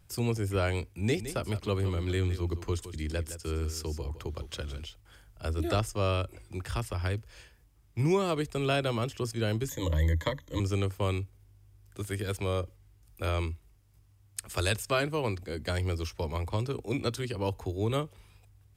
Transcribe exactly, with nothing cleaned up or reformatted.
Dazu muss ich sagen, nichts, nichts hat mich, glaube ich, in meinem Leben so gepusht wie die letzte Sober Oktober Challenge. Also ja. Das war ein krasser Hype. Nur habe ich dann leider im Anschluss wieder ein bisschen reingekackt, im Sinne von, dass ich erstmal ähm, verletzt war einfach und gar nicht mehr so Sport machen konnte. Und natürlich aber auch Corona.